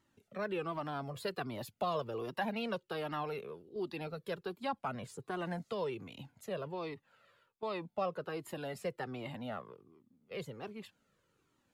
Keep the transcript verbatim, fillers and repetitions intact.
Radio Novan aamun setämiespalvelu. Ja tähän innoittajana oli uutinen, joka kertoi, että Japanissa tällainen toimii. Siellä voi, voi palkata itselleen setämiehen ja esimerkiksi